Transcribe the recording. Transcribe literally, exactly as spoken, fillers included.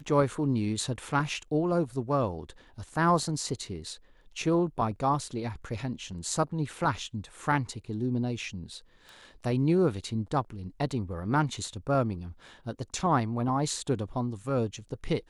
Joyful news had flashed all over the world. A thousand cities, chilled by ghastly apprehensions, suddenly flashed into frantic illuminations. They knew of it in Dublin, Edinburgh, Manchester, Birmingham, at the time when I stood upon the verge of the pit